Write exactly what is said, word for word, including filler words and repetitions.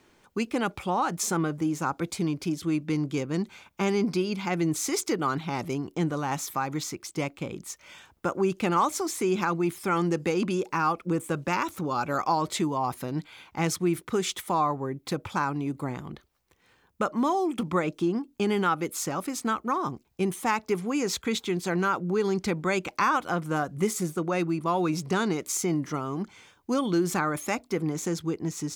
We can applaud some of these opportunities we've been given and indeed have insisted on having in the last five or six decades. But we can also see how we've thrown the baby out with the bathwater all too often as we've pushed forward to plow new ground. But mold breaking in and of itself is not wrong. In fact, if we as Christians are not willing to break out of the "this is the way we've always done it" syndrome, we'll lose our effectiveness as witnesses